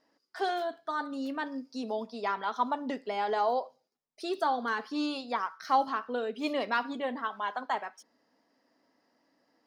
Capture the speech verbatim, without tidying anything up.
คือตอนนี้มันกี่โมงกี่ยามแล้วคะมันดึกแล้วแล้วพี่จองมาพี่อยากเข้าพักเลยพี่เหนื่อยมากพี่เดินทางมาตั้งแต่แบบ